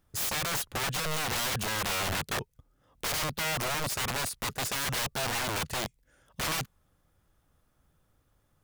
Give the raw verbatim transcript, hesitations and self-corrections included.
સરસ ભોજનની રાહ જોઈ રહ્યો હતો, પરંતુ રૂમ સર્વિસ પ્રતિસાદ આપી રહી નથી અને